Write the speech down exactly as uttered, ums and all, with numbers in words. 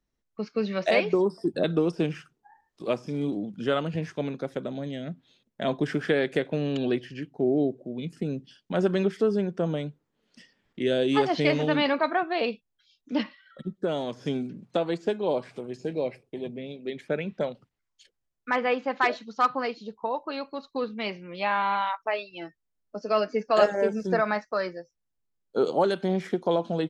Cuscuz de vocês? É doce, é doce. Assim, geralmente a gente come no café da manhã. É um cuscuz que é com leite de coco, enfim. Mas é bem gostosinho também. E aí, mas assim, acho que esse não... também nunca provei. Então, assim, talvez você goste, talvez você goste, porque ele é bem, bem diferentão. Mas aí você faz, tipo, só com leite de coco e o cuscuz mesmo, e a fainha? Você coloca, vocês, colocam, é, vocês misturam mais coisas? Olha, tem gente que coloca um leite